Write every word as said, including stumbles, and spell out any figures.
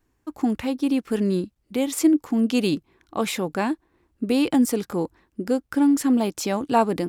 खुंथायगिरिफोरनि देरसिन खुंगिरि अश'कआ बे ओनसोलखौ गोख्रों सामलायथियाव लाबोदों।